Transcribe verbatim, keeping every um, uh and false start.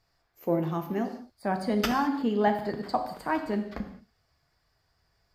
Four and a half mil. So I turned around, key left at the top to tighten.